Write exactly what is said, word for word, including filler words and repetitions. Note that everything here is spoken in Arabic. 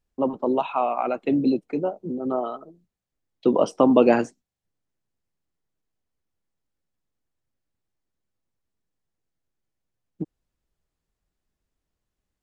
انا بطلعها على تمبلت كده ان انا تبقى اسطمبة جاهزة.